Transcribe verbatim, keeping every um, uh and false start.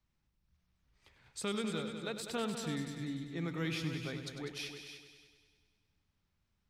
So, Linda, let's turn to the immigration debate, which